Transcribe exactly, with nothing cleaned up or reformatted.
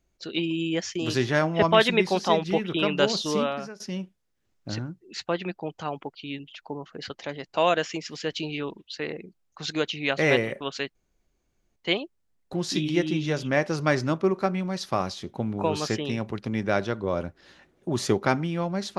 E assim, Você já é um você homem pode me contar um bem-sucedido, pouquinho da acabou, simples sua. assim. Você Aham. você pode me contar um pouquinho de como foi sua trajetória, assim, se você atingiu, você conseguiu atingir as metas que É, você tem? consegui atingir as E metas, mas não pelo caminho mais fácil, como como você tem a assim? oportunidade agora. O seu caminho é o mais